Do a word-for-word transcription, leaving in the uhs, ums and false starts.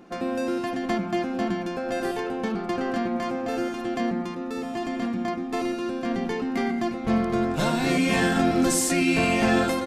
I am the sea.